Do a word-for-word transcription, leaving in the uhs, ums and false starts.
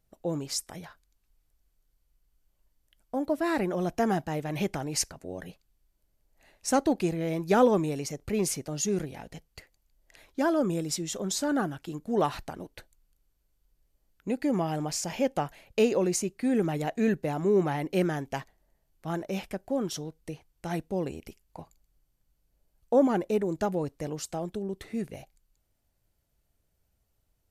Omistaja. Onko väärin olla tämän päivän Heta Niskavuori? Satukirjojen jalomieliset prinssit on syrjäytetty. Jalomielisyys on sananakin kulahtanut. Nykymaailmassa Heta ei olisi kylmä ja ylpeä Muumäen emäntä, vaan ehkä konsultti tai poliitikko. Oman edun tavoittelusta on tullut hyve.